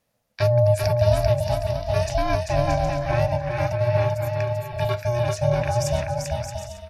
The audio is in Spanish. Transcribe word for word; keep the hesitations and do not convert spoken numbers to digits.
Administrativa.